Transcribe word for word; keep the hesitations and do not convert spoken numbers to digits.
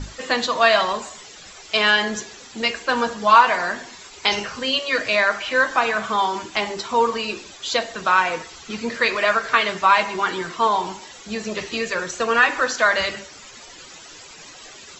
essential oils and mix them with water and clean your air, purify your home, and totally shift the vibe. You can create whatever kind of vibe you want in your home using diffusers. So when I first started,